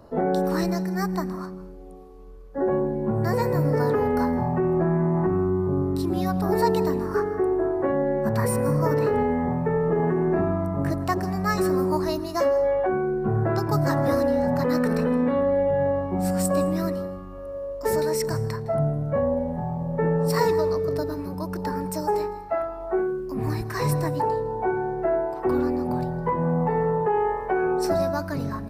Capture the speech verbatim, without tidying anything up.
聞こえなくなったのはなぜなのだろうか。君を遠ざけたのは私の方で、屈託のないその微笑みがどこか妙に儚くて、そして妙に恐ろしかった。最後の言葉もごく単調で、思い返すたびに心残り、そればかりが